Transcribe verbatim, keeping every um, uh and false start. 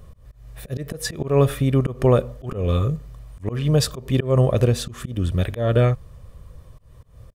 V editaci U R L feedu do pole U R L vložíme skopírovanou adresu feedu z Mergada